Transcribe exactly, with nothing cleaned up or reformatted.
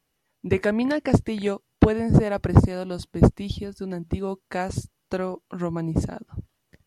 De camino al castillo pueden ser apreciados los vestigios de un antiguo castro romanizado.